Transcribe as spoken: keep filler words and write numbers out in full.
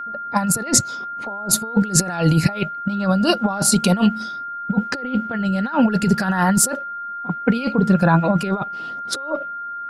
Answer is பாஸ்போகிளிசரால்டிஹைட். நீங்கள் வந்து வாசிக்கணும், புக்கை ரீட் பண்ணிங்கன்னா உங்களுக்கு இதுக்கான ஆன்சர் அப்படியே கொடுத்துருக்குறாங்க. ஓகேவா? ஸோ